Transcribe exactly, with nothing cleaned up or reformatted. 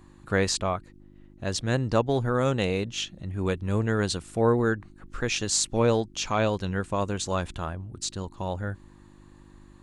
Greystock, as men double her own age, and who had known her as a forward, capricious, spoiled child in her father's lifetime, would still call her.